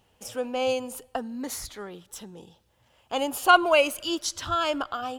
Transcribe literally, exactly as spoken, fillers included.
remains a mystery to me. And in some ways, each time I